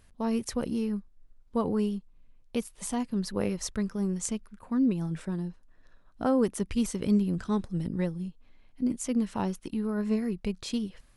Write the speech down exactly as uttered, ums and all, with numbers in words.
Why, it's what you, what we, it's the Sackham's way of sprinkling the sacred cornmeal in front of. Oh, it's a piece of Indian compliment, really, and it signifies that you are a very big chief.